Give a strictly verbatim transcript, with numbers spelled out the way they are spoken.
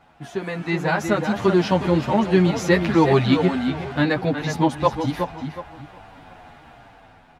Semaine des As, un titre de champion de France deux mille sept, l'Euroleague, un accomplissement sportif.